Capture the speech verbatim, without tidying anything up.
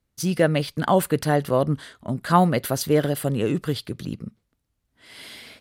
Siegermächten aufgeteilt worden und kaum etwas wäre von ihr übrig geblieben.